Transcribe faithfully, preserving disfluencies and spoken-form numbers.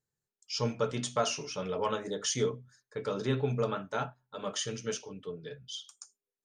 Són petits passos en la bona direcció que caldria complementar amb accions més contundents.